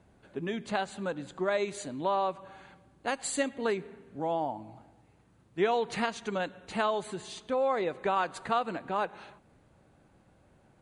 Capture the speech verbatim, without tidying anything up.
The New Testament is grace and love. That's simply wrong. The Old Testament tells the story of God's covenant. God